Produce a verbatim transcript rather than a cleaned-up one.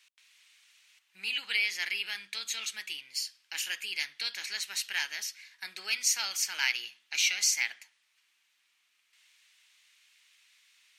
Mil obrers arriben tots els matins, es retiren totes les vesprades enduent-se el salari, això és cert.